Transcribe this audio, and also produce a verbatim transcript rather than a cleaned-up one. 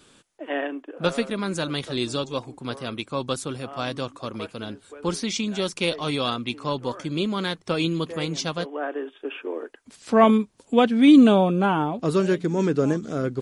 به فکر من زلمه خلیلزاد و حکومت امریکا به صلح پایدار کار میکنند. پرسش اینجاست که آیا امریکا باقی میماند تا این مطمئن شود؟ From what we know now, از آنجا که ما میدانیم